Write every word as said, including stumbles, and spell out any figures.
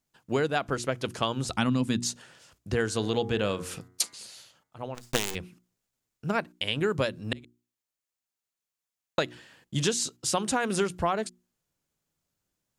Where that perspective comes, I don't know if it's there's a little bit of, I don't want to say, not anger, but negative. Like, you just, sometimes there's products